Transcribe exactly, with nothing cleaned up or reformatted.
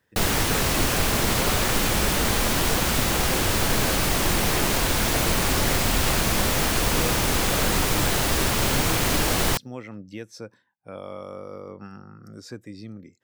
Сможем деться э, с этой земли.